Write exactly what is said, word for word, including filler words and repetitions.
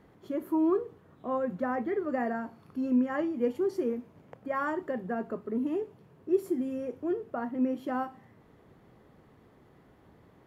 chiffon और georgette वगैरह कीमियाई रेशों से तैयार करदा कपड़े हैं, इसलिए उन पर हमेशा